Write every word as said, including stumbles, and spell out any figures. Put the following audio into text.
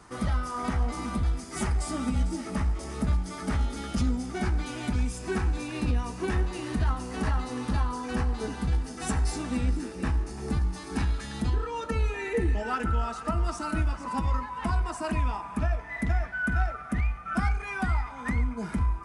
Palmas arriba, por favor, palmas arriba.